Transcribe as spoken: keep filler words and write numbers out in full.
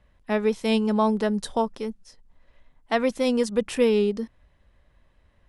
Everything among them talketh, everything is betrayed.